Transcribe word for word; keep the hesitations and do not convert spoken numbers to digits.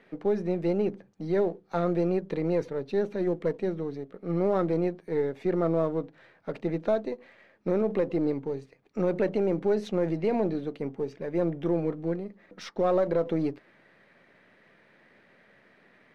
impozit din venit. Eu am venit trimestrul acesta, eu plătesc douăzeci la sută. Nu am venit, firma nu a avut activitate, noi nu plătim impozite. Noi plătim impozite și noi vedem unde duc impozitele. Avem drumuri bune, școala gratuită.